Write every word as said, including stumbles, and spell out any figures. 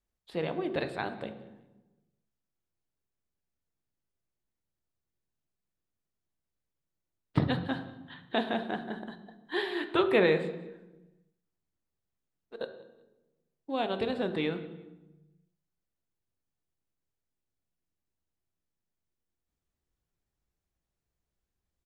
Sería muy interesante. ¿Tú crees? Bueno, tiene sentido.